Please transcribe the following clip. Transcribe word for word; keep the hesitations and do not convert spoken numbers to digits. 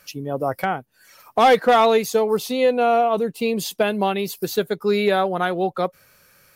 gmail dot com. All right, Crowley. So we're seeing uh, other teams spend money. Specifically, uh, when I woke up